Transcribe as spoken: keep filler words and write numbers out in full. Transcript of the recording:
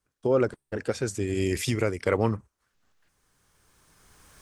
Toda la carcasa es de fibra de carbono.